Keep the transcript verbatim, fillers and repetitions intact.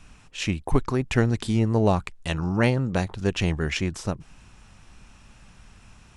She quickly turned the key in the lock and ran back to the chamber she had slept.